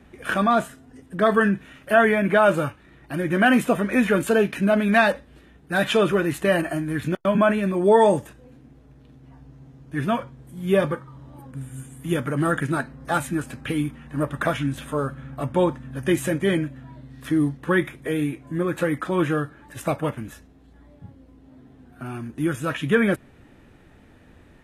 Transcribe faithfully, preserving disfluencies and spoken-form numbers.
Hamas governed area in Gaza, and they're demanding stuff from Israel instead of condemning that, that shows where they stand. And there's no money in the world. There's no, yeah, but yeah, but America's not asking us to pay the repercussions for a boat that they sent in to break a military closure to stop weapons. Um, the U S is actually giving us